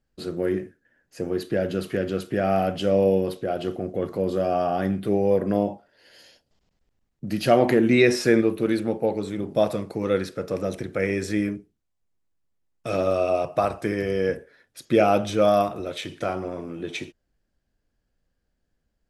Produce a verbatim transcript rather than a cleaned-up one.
Se vuoi, se vuoi spiaggia, spiaggia, spiaggia o spiaggia con qualcosa intorno. Diciamo che lì, essendo un turismo poco sviluppato ancora rispetto ad altri paesi, eh, a parte spiaggia, la città non, le città